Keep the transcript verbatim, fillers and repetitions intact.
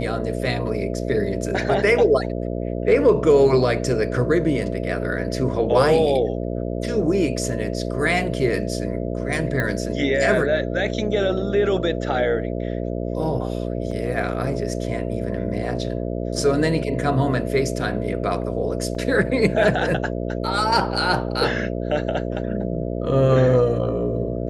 on the family experiences, but they will like they will go like to the Caribbean together and to Hawaii. Oh. Two weeks, and it's grandkids and grandparents and yeah, every- that that can get a little bit tiring. Oh yeah, I just can't even imagine. So and then he can come home and FaceTime me about the whole experience. Oh.